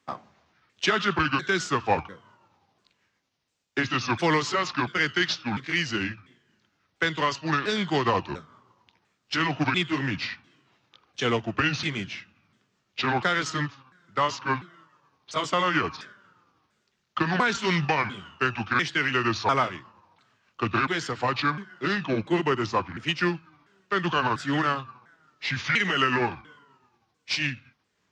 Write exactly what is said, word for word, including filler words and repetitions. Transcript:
Ceea ce pregătesc să facă este să folosească pretextul crizei pentru a spune încă o dată celor cu venituri mici, celor cu pensii mici, celor care sunt dascăli sau salariați, că nu mai sunt bani pentru creșterile de salarii, că trebuie să facem încă o curbă de sacrificiu pentru ca națiunea și firmele lor și